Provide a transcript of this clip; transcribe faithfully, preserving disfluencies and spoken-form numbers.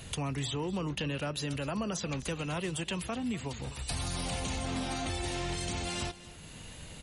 Toandro izao manotra ny araby izay mirahalahy manasana amin'ny tiavanary anjoitra amin'ny farany ny vaovao.